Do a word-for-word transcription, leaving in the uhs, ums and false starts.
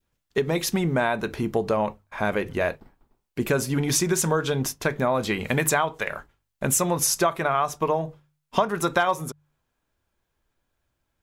it makes me mad that people don't have it yet. Because when you see this emergent technology, and it's out there, and someone's stuck in a hospital, hundreds of thousands